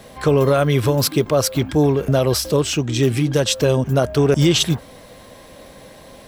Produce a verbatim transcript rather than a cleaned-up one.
kolorami wąskie paski pól na Roztoczu, gdzie widać tę naturę. Jeśli